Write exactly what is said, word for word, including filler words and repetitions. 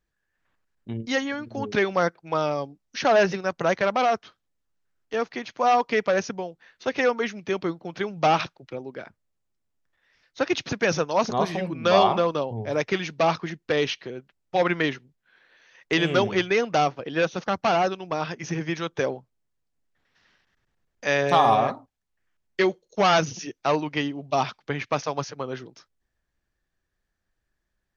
Hum, E aí eu encontrei uma, uma, um chalézinho na praia que era barato. E eu fiquei tipo, ah, ok, parece bom. Só que aí ao mesmo tempo eu encontrei um barco pra alugar. Só que tipo, você pensa, nossa, coisa de Nossa, rico. um Não, não, não. barco? Era aqueles barcos de pesca, pobre mesmo. Ele não, ele Hum, nem andava, ele era só ficar parado no mar e servir de hotel. É, tá. eu quase aluguei o barco pra gente passar uma semana junto.